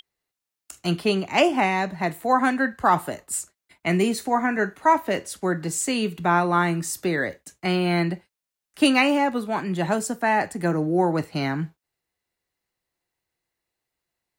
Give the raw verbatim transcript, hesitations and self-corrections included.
And King Ahab had four hundred prophets, and these four hundred prophets were deceived by a lying spirit. And King Ahab was wanting Jehoshaphat to go to war with him.